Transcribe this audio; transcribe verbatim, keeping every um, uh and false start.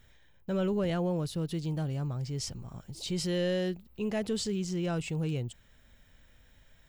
那么如果你要问我说最近到底要忙些什么，其实应该就是一直要巡回演出。